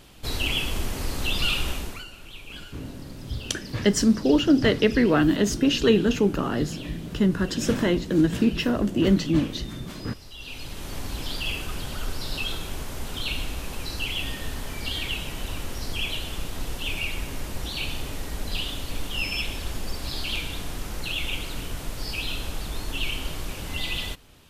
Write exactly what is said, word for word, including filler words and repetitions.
It's important that everyone, especially little guys, can participate in the future of the internet.